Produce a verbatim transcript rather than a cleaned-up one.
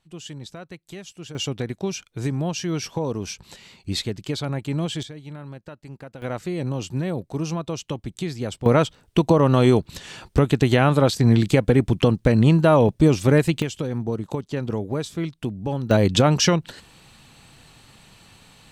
του συνιστάται και στους εσωτερικούς δημόσιους χώρους. Οι σχετικές ανακοινώσεις έγιναν μετά την καταγραφή ενός νέου κρούσματος τοπικής διασποράς του κορονοϊού. Πρόκειται για άνδρα στην ηλικία περίπου των πενήντα, ο οποίος βρέθηκε στο εμπορικό κέντρο Westfield του Bondi Junction